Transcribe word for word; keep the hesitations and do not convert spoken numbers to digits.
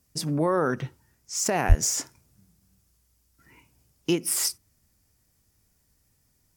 His word says it's